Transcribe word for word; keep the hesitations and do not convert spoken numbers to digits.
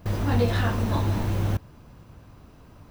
สวัสดีค่ะคุณหมอ